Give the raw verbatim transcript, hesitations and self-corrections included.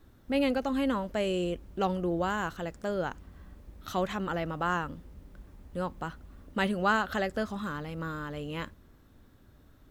ไม่งั้นก็ต้องให้น้องไปลองดูว่าคาแรคเตอร์อ่ะเขาทำอะไรมาบ้างนึกออกปะหมายถึงว่าคาแรคเตอร์เขาหาอะไรมาอะไรเงี้ย